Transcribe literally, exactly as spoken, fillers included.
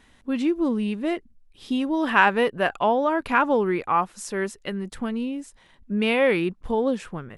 Would you believe it? He will have it that all our cavalry officers in the twenties married Polish women.